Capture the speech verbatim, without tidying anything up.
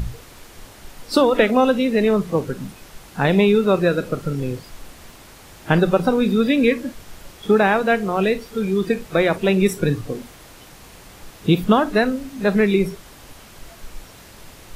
So technology is anyone's property. I may use or the other person may use. And the person who is using it should have that knowledge to use it by applying his principles. If not, then definitely